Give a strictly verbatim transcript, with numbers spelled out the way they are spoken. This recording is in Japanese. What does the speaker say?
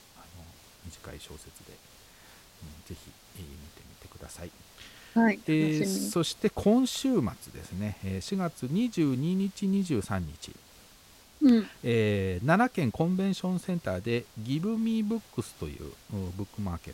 あの短い小説で、うん、ぜひ、えー、見てみてください。はい、えー、そして今週末ですね、しがつにじゅうににちにじゅうさんにち、うんえー、奈良県コンベンションセンターでギブミーブックスというブックマーケッ